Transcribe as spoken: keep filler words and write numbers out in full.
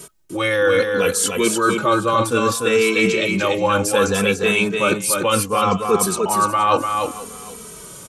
where like Squidward comes onto the stage and no one says anything, but SpongeBob puts his arm out